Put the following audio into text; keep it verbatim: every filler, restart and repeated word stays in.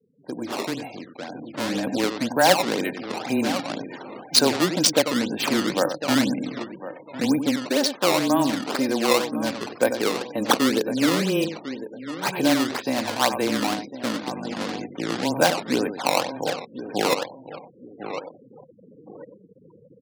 that we should hate them, and that we're congratulated for hating them. So if we can step into the shoes of our enemies, then we can just for a moment see the world from their perspective and see that maybe I can understand how they might think on me. Well, that's really powerful for us.